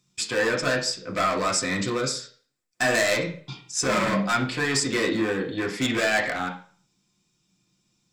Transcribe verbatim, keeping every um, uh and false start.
stereotypes about Los Angeles, L A. So I'm curious to get your, your feedback on